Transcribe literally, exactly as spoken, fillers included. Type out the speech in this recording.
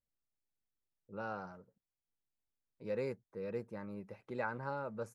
لا، يا ريت يا ريت يعني تحكي لي عنها، بس